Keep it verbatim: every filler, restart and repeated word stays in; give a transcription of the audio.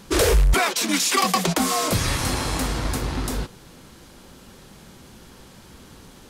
Back to the start.